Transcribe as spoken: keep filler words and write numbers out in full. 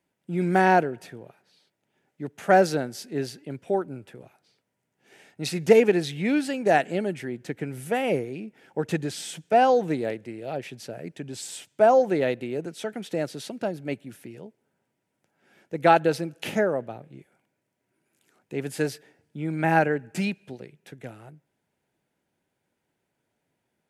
You matter to us. Your presence is important to us. You see, David is using that imagery to convey, or to dispel the idea, I should say, to dispel the idea that circumstances sometimes make you feel that God doesn't care about you. David says, you matter deeply to God.